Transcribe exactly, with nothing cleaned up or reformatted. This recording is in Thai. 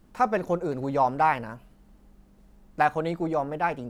ถ้าเป็นคนอื่นกูยอมได้นะแต่คนนี้กูยอมไม่ได้จ